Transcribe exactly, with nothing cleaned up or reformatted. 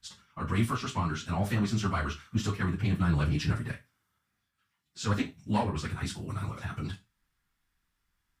our brave first responders, and all families and survivors who still carry the pain of nine eleven each and every day. So I think Lawler was like in high school when nine eleven happened.